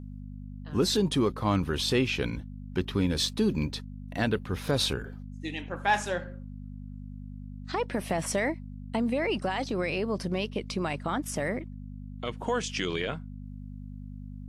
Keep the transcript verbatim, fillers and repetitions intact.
Listen to a conversation between a student and a professor. Student professor. Hi, Professor. I'm very glad you were able to make it to my concert. Of course, Julia.